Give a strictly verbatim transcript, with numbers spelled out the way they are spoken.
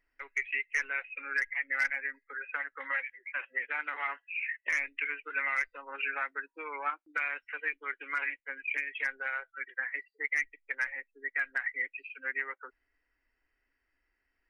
وكذلك لا سنولك عن وانا كردستان كمال ميزان ودروس بلما وتمرجع بردوها بتغيب بردماني تنسيج على ناحية كان كنا ناحية ناحية السنولية وكل